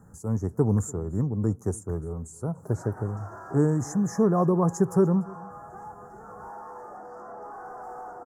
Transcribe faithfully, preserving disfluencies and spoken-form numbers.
Öncelikle bunu söyleyeyim. Bunu da ilk kez söylüyorum size. Teşekkür ederim. Ee, şimdi şöyle Adabahçe Tarım